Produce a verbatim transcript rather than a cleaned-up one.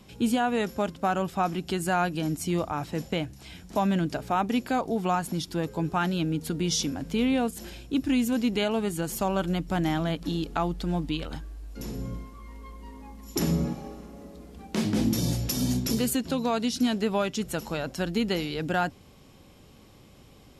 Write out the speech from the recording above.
izjavio je portparol fabrike za agenciju A F P. Pomenuta fabrika u vlasništvu je kompanije Mitsubishi Materials i proizvodi delove za solarne panele i automobile. Desetogodišnja devojčica koja tvrdi da ju je brat